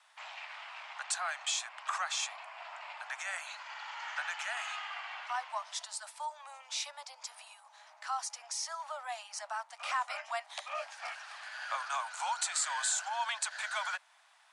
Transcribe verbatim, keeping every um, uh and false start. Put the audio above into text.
A time ship crashing, and again, and again. I watched as the full moon shimmered into view, casting silver rays about the cabin when... Oh no, Vortis are swarming to pick over the...